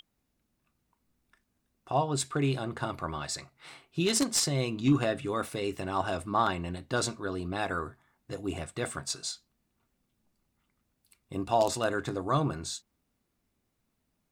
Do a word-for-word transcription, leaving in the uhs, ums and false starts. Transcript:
Paul is pretty uncompromising. He isn't saying you have your faith and I'll have mine, and it doesn't really matter that we have differences. In Paul's letter to the Romans,